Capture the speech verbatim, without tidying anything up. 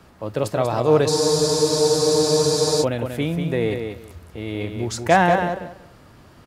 otros trabajadores con el fin de eh, buscar